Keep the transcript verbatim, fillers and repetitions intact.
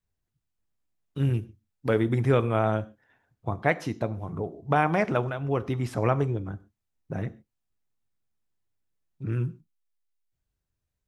Ừ. Bởi vì bình thường à, khoảng cách chỉ tầm khoảng độ ba mét là ông đã mua được tivi sáu mươi lăm inch rồi mà. Đấy. Ừ.